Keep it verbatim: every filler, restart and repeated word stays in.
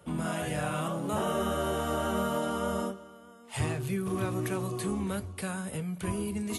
Ya Allah. Have you ever traveled to Mecca and prayed in the